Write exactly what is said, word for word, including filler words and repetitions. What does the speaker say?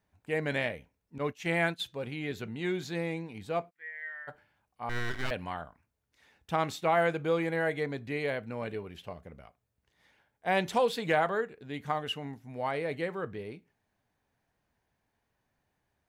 Game an A. No chance, but he is amusing. He's up there. Uh, I admire him. Tom Steyer, the billionaire, I gave him a D. I have no idea what he's talking about. And Tulsi Gabbard, the congresswoman from Hawaii, I gave her a B.